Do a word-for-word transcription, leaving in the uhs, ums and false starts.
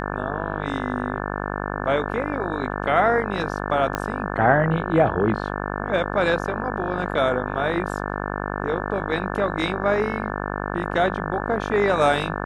Não, e vai o quê? O, carne, as paradas assim? Carne e arroz. É, parece ser uma boa, né, cara? Mas eu tô vendo que alguém vai ficar de boca cheia lá, hein?